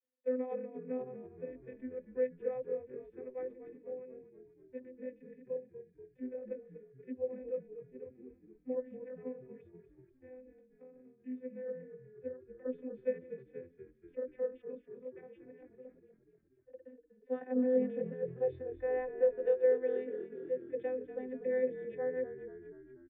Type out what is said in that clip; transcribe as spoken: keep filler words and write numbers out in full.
They're not, no, they, they do a great job of incentivizing people and, and making people do that, but people end up, you know, mortgaging their homes and um, using their, their personal savings to start charter schools for those options they have for them. Well, I'm really interested in this question. It's got to ask this, but those are really good job explaining the barriers to charter.